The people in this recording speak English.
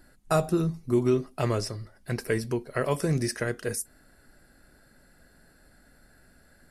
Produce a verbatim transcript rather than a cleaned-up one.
Apple, Google, Amazon, and Facebook are often described as